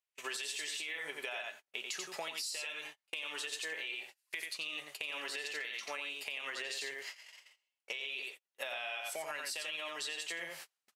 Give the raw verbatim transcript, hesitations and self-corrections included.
resistors here. We've got a two point seven K ohm resistor, a fifteen K ohm resistor, a twenty K ohm resistor, a uh, four hundred seventy ohm resistor,